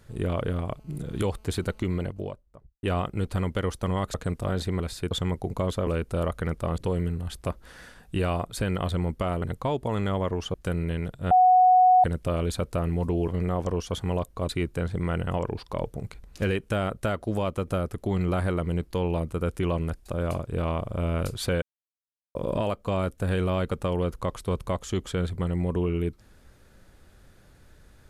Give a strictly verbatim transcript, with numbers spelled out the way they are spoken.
ja, ja johti sitä kymmenen vuotta. Ja nyt hän on perustanut rakentaa ensimmäisellä siitä aseman, kun kansainvälistä ja rakennetaan toiminnasta. Ja sen aseman päällinen kaupallinen avaruusasema, niin rakennetaan ja lisätään moduulinen avaruusasema, lakkaa siitä ensimmäinen avaruuskaupunki. Eli tämä, tämä kuvaa tätä, että kuin lähellä me nyt ollaan tätä tilannetta ja, ja se alkaa, että heillä aikataulu, että kaksituhattakaksikymmentäyksi ensimmäinen moduuli